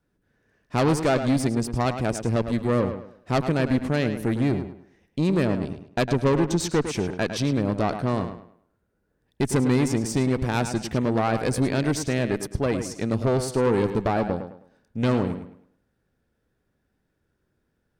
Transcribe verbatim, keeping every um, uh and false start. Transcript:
How is God using this podcast to help you grow? How can I be praying for you? Email me at devoted to scripture at gmail dot com. It's amazing seeing a passage come alive as we understand its place in the whole story of the Bible, knowing